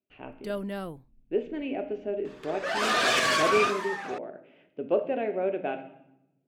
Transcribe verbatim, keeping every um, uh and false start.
Happy. Don't know. This mini episode is brought to you by Study thirty-four, the book that I wrote about